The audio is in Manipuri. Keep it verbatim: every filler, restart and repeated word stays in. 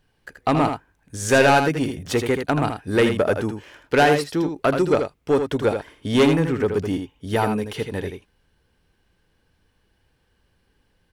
ꯑꯃ ꯖꯥꯔꯥꯗꯒꯤ ꯖꯦꯀꯦꯠ ꯑꯃ ꯂꯩꯕ ꯑꯗꯨ ꯄ꯭ꯔꯥꯏꯁꯇꯨ ꯑꯗꯨꯒ ꯄꯣꯠꯇꯨꯒ ꯌꯦꯡꯅꯔꯨꯔꯕꯗꯤ ꯌꯥꯝꯅ ꯈꯦꯠꯅꯔꯦ꯫